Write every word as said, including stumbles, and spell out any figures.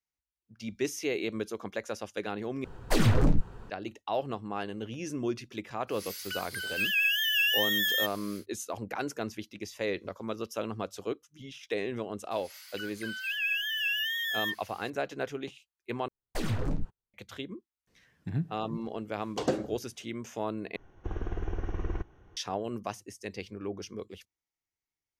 die bisher eben mit so komplexer Software gar nicht umgehen. Da liegt auch nochmal ein riesen Multiplikator sozusagen drin und ähm, ist auch ein ganz, ganz wichtiges Feld. Und da kommen wir sozusagen nochmal zurück, wie stellen wir uns auf? Also wir sind ähm, auf der einen Seite natürlich immer getrieben mhm. ähm, und wir haben wirklich ein großes Team von schauen, was ist denn technologisch möglich.